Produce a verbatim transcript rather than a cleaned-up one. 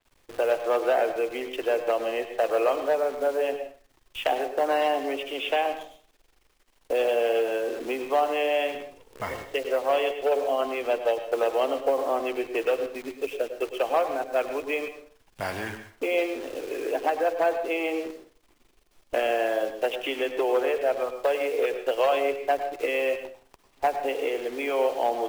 سرفراز اردبیل که در دامنه سبلان قرار داره. شهرستان مشکین شهر میزبان چهره‌های قرآنی و داوطلبان قرآنی به تعداد دویست و شصت و چهار نفر بودیم. بله. این هدف از این تشکیل دوره در راستای ارتقای سطح سطح علمی و آموزش